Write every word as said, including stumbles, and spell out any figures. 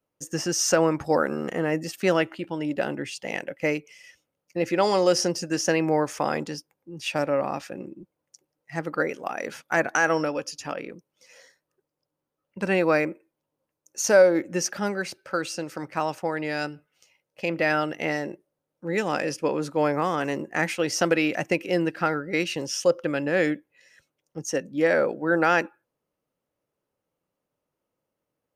This is so important, and I just feel like people need to understand, okay? And if you don't want to listen to this anymore, fine, just shut it off and have a great life. I, I don't know what to tell you. But anyway, so this congressperson from California came down and realized what was going on. And actually somebody, I think in the congregation, slipped him a note and said, yo, we're not